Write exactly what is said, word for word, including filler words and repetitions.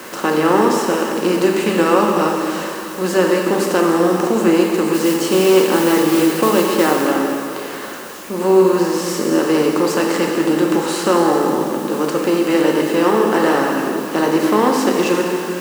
Votre alliance, et depuis lors, vous avez constamment prouvé que vous étiez un allié fort et fiable. Vous avez consacré plus de deux pour cent de votre P I B à la défense, à la, à la défense et je veux